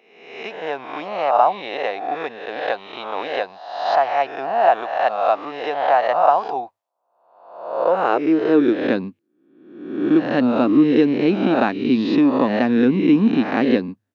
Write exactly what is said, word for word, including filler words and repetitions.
Nhân Quý nghe báo nghĩa đệ của mình tử trận thì nổi giận, sai hai tướng là Lục Thành và Vương Dân ra đánh báo thù. Có Mã Biêu theo lượt trận. Lục Thành và Vương Dân thấy Phi Bạc Thiền Sư còn đang lớn tiếng thì cả giận,